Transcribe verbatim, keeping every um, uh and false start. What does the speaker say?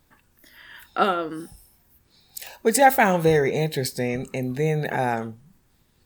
Um, Which I found very interesting. And then um,